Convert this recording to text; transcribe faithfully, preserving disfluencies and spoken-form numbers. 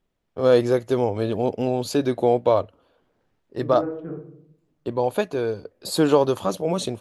Ouais, exactement, mais on, on sait de quoi on parle. Et bah, Bien sûr. et bah en fait, euh, ce genre de phrase, pour moi, c'est une